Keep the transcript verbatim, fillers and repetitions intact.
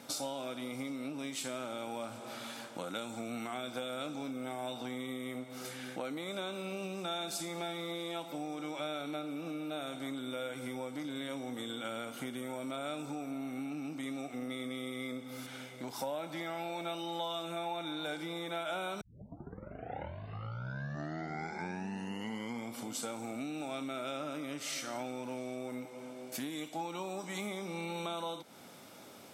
أبصارهم غشاوة ولهم عذاب عظيم. ومن الناس من يقول آمنا بالله وباليوم الآخر وما هم بمؤمنين يخادعون الله والذين آمنوا أنفسهم وما يشعرون في قلوبهم مرض